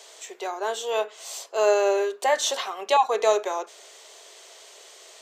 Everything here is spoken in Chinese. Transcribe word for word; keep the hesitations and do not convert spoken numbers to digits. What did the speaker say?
去钓，但是呃在池塘钓会钓的比较